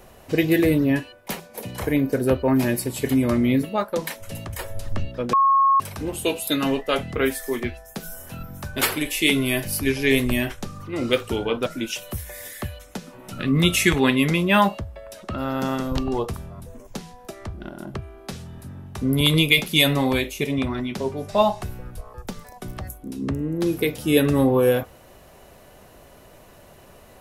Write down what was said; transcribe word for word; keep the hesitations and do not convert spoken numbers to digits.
Определение. Принтер заполняется чернилами из баков. Ну, собственно, вот так происходит отключение, слежение. Ну, готово, да, отлично. Ничего не менял. А, вот. А, ни, никакие новые чернила не покупал. Никакие новые